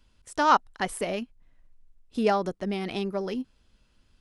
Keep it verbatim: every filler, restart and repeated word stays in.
"Stop, I say," he yelled at the man angrily.